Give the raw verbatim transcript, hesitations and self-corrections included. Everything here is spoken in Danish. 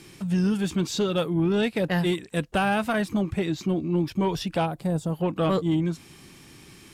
vide, hvis man sidder derude, ikke? At, ja. det, at der er faktisk nogle, pæs, nogle, nogle små cigarkasser rundt om Rød. i ene